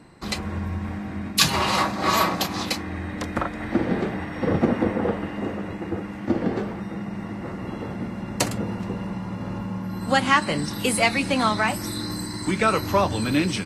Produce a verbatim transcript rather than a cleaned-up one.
What happened? Is everything all right? We got a problem in engine.